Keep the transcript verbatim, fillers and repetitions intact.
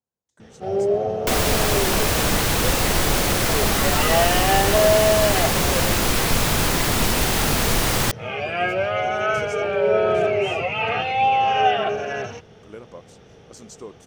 Letterbox og sådan stå